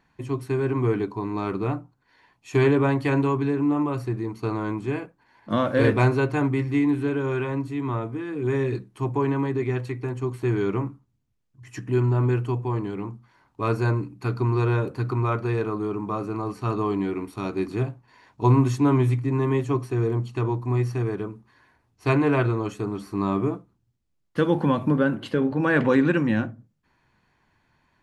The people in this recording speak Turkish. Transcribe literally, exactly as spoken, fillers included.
Çok severim böyle konulardan. Şöyle ben kendi hobilerimden bahsedeyim sana önce. Aa, Ee, evet. Ben zaten bildiğin üzere öğrenciyim abi ve top oynamayı da gerçekten çok seviyorum. Küçüklüğümden beri top oynuyorum. Bazen takımlara takımlarda yer alıyorum, bazen halı sahada oynuyorum sadece. Onun dışında müzik dinlemeyi çok severim, kitap okumayı severim. Sen nelerden hoşlanırsın abi? Kitap okumak mı? Ben kitap okumaya bayılırım ya.